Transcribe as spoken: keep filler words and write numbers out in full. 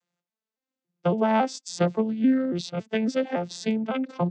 The last several years of things that have seemed uncomfortable.